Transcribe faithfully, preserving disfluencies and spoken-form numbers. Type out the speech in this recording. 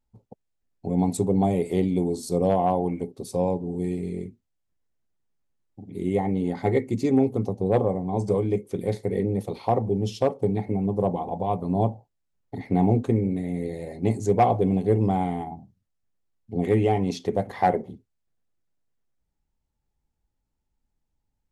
ومنسوب المياه يقل، والزراعة والاقتصاد، ويعني حاجات كتير ممكن تتضرر. أنا قصدي أقول لك في الآخر إن في الحرب مش شرط إن إحنا نضرب على بعض نار، إحنا ممكن آه، نأذي بعض من غير ما من غير يعني اشتباك حربي.